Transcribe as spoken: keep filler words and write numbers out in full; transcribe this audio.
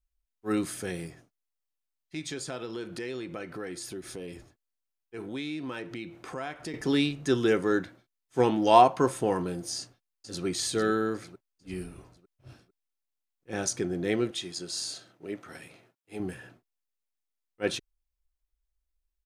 through faith. Teach us how to live daily by grace through faith, that we might be practically delivered from law performance as we serve you. Ask in the name of Jesus, we pray. Amen.